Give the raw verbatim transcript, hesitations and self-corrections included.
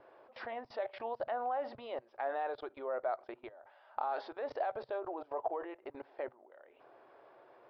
transsexuals, and lesbians, and that is what you are about to hear. Uh, so this episode was recorded in February.